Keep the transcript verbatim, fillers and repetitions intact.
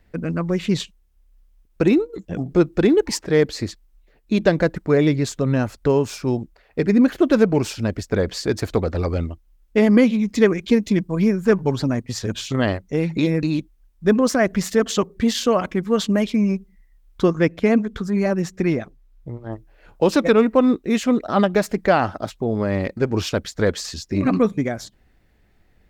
να βοηθήσουν. Πριν, πριν επιστρέψεις, ήταν κάτι που έλεγες στον εαυτό σου, επειδή μέχρι τότε δεν μπορούσες να επιστρέψεις, έτσι αυτό καταλαβαίνω. Ε, μέχρι εκείνη την εποχή δεν μπορούσα να επιστρέψω. Ναι. Ε, ε, δεν μπορούσα να επιστρέψω πίσω ακριβώς μέχρι το Δεκέμβρη του δύο χιλιάδες τρία. Ναι. Όσο ε, καιρό λοιπόν ήσουν αναγκαστικά, ας πούμε, δεν μπορούσες να επιστρέψεις. Στην... Ήμουν πρόσφυγας.